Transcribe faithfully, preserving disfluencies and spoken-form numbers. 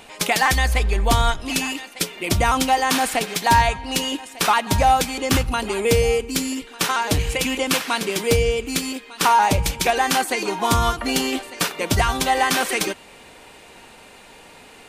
Girl, I know say you want me. Them down girl, I know say you like me. Bad girl, you dey make man dey ready. Hi, say you dey make man dey ready. Hi, girl, I know say you want me. Them down girl, I know say you